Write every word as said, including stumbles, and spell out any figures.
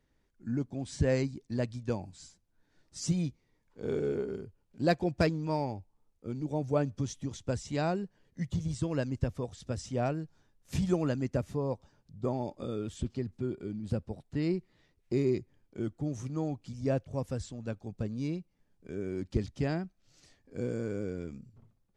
le conseil, la guidance. Si euh, l'accompagnement euh, nous renvoie à une posture spatiale, utilisons la métaphore spatiale, filons la métaphore dans euh, ce qu'elle peut euh, nous apporter et euh, convenons qu'il y a trois façons d'accompagner euh, quelqu'un. Euh,